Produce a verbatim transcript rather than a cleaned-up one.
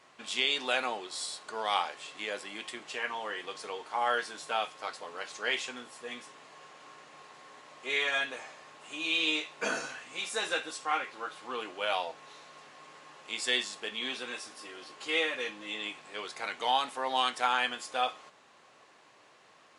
Jay Leno's Garage. He has a YouTube channel where he looks at old cars and stuff, talks about restoration and things. And he he says that this product works really well. He says he's been using it since he was a kid, and he, it was kind of gone for a long time and stuff.